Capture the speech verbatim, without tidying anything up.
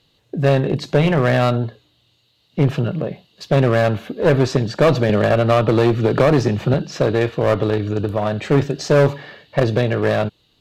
then it's been around infinitely. It's been around ever since God's been around, and I believe that God is infinite, so therefore I believe the divine truth itself has been around